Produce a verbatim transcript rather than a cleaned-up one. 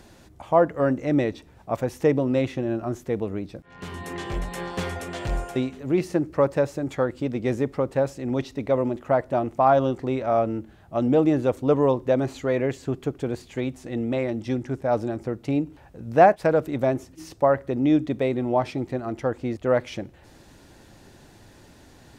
hard-earned image of a stable nation in an unstable region. The recent protests in Turkey, the Gezi protests, in which the government cracked down violently on, on millions of liberal demonstrators who took to the streets in May and June two thousand thirteen, that set of events sparked a new debate in Washington on Turkey's direction.